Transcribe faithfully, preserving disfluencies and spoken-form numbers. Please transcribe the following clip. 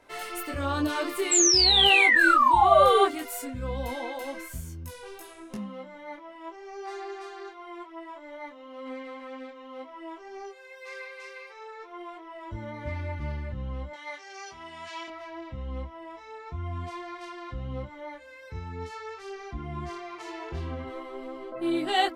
Страна, где не бывает слез. И